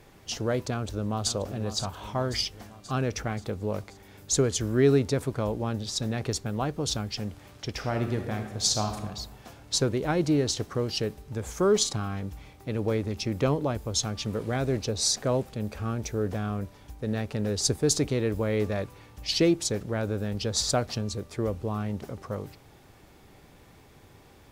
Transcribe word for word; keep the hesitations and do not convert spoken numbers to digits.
right down to the muscle, and it's a harsh, unattractive look. So it's really difficult once the neck has been liposuctioned to try to give back the softness. So the idea is to approach it the first time in a way that you don't liposuction, but rather just sculpt and contour down the neck in a sophisticated way that shapes it rather than just suctions it through a blind approach.